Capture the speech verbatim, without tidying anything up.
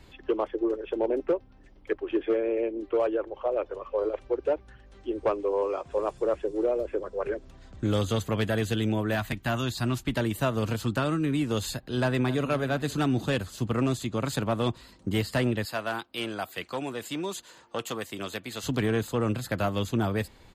sitio más seguro en ese momento, que pusiesen toallas mojadas debajo de las puertas y en cuando la zona fuera segura las evacuarían. Los dos propietarios del inmueble afectado están hospitalizados, resultaron heridos. La de mayor gravedad es una mujer, su pronóstico reservado y está ingresada en la F E. Como decimos, ocho vecinos de pisos superiores fueron rescatados una vez